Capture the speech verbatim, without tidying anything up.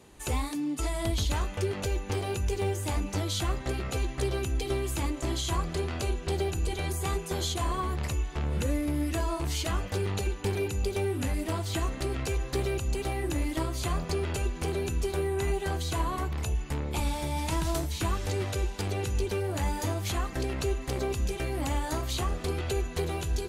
Santa shock, do do do do do. Santa shock, do do do do do. Santa shock, do do do do do. Santa shock. Rudolph shock, do do do do do. Rudolph shock, do do do do do. Rudolph shock, do do do do do. Rudolph shock. Elf shock, do do do do do. Elf shock, do do do do do. Elf shock, do do do do do.